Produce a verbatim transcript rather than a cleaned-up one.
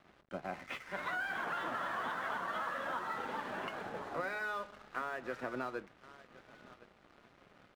back. Well, I just have another